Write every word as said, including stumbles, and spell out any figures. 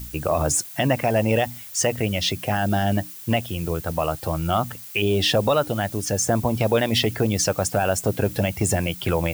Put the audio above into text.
az. Ennek ellenére Szekrényesi Kálmán nekiindult a Balatonnak, és a Balaton-átúszás szempontjából nem is egy könnyű szakaszt választott, rögtön egy tizennégy kilométer